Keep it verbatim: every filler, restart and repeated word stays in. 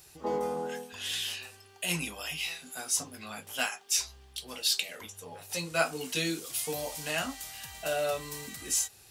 Anyway, uh, something like that. What a scary thought. I think that will do for now. Um, it's